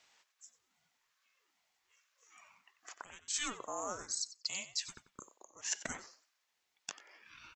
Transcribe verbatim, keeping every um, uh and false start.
Включи голос, дети, кукушка.